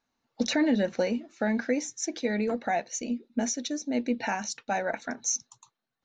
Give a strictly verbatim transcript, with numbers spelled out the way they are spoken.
Alternatively, for increased security or privacy, messages may be passed by reference.